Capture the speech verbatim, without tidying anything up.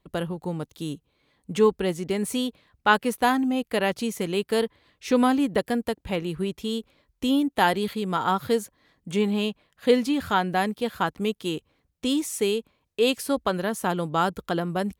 پر حکومت کی جو پریزیڈنسی پاکستان میں کراچی سے لے کر شمالی دکن تک پھیلی ہوئی تھی تین تاریخی مآخذ جنہیں خلجی خاندان کے خاتمے کے تیس سے ایک سو پندرہ سالوں بعد قلم بند